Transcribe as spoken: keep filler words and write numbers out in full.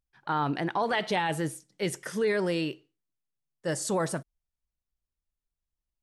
Um, and all that jazz is is clearly the source of